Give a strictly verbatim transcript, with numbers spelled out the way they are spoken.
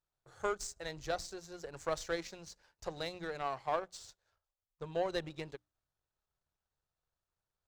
hurts and injustices and frustrations to linger in our hearts, the more they begin to